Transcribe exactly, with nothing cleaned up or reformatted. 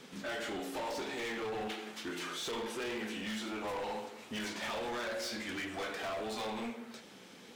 actual faucet handle, your soap thing if you use it at all, use towel racks if you leave wet towels on them.